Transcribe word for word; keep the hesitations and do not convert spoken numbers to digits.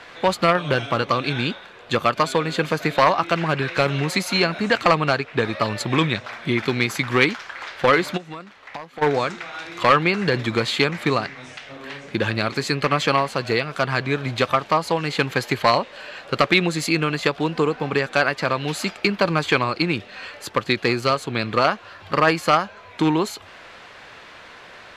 Posner, dan pada tahun ini, Jakarta Soul Nation Festival akan menghadirkan musisi yang tidak kalah menarik dari tahun sebelumnya, yaitu Macy Gray, Forest Movement, All for One, Carmen, dan juga Sean Villan. Tidak hanya artis internasional saja yang akan hadir di Jakarta Soul Nation Festival, tetapi musisi Indonesia pun turut memeriahkan acara musik internasional ini, seperti Teza Sumendra, Raisa, Tulus,